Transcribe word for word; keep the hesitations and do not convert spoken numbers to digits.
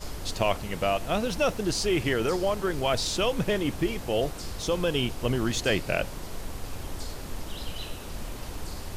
is talking about, oh, there's nothing to see here. They're wondering why so many people, so many, let me restate that.